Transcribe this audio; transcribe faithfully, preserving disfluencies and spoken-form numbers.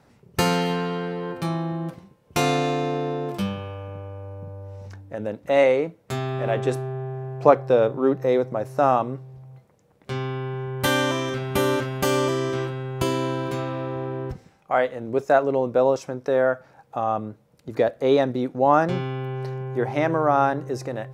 And then A, and I just pluck the root A with my thumb. All right, and with that little embellishment there, um, you've got A on beat one. Your hammer-on is going to